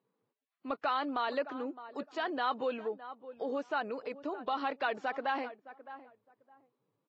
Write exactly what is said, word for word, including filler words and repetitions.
ਮਕਾਨ ਮਾਲਕ ਨੂੰ ਉੱਚਾ ਨਾ ਬੋਲਵੋ, ਉਹ ਸਾਨੂੰ ਇੱਥੋਂ ਬਾਹਰ ਕੱਢ ਸਕਦਾ ਹੈ।